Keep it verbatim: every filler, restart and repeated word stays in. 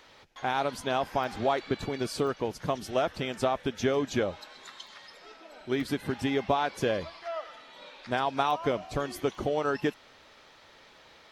Adams now finds White between the circles. Comes left, hands off to JoJo. Leaves it for Diabate. Now Malcolm turns the corner. Gets